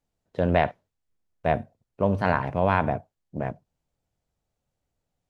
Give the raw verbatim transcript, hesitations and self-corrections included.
จนแบบแบบล่มสลายเพราะว่าแบบแบบ